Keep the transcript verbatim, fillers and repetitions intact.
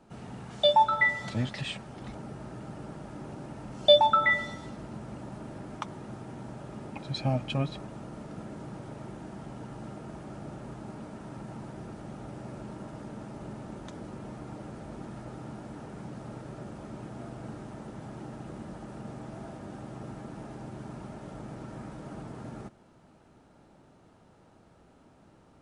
Баярлалаа шүү. Сайн авч байгаас.